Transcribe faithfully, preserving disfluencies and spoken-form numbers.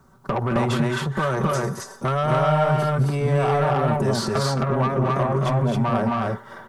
Combination, but, but uh, yeah, I don't want this. I don't, why, why would you want my, my